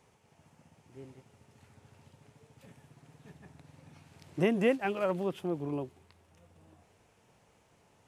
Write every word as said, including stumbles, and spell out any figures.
দিন দিন আঙ্গুল আর বহুত সময় ঘুরলাম